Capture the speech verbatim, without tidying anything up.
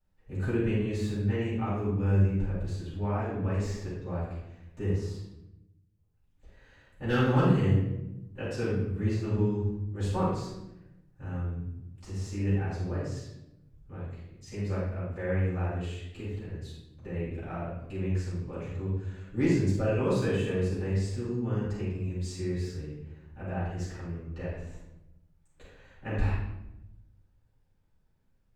It could have been used for many other worthy purposes. Why waste it like this? And on the one hand, that's a reasonable response, um, to see it as a waste. Like, it seems like a very lavish gift, and it's they are giving some logical reasons, but it also shows that they still weren't taking him seriously about his coming death. And